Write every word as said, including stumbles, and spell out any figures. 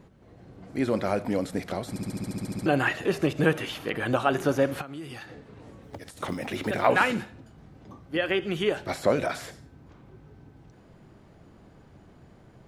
Wieso unterhalten wir uns nicht draußen? Nein, nein, ist nicht nötig. Wir gehören doch alle zur selben Familie. Jetzt komm endlich mit raus. Nein! Wir reden hier. Was soll das?